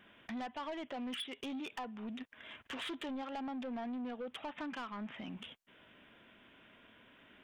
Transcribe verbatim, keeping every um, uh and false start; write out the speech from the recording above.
La parole est à Monsieur Elie Aboud pour soutenir l'amendement numéro trois cent quarante-cinq.